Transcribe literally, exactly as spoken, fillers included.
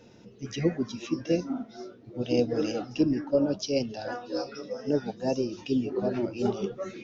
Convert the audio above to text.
igihugu gifite uburebure bw'imikono cyenda n'ubugari bw'imikono ine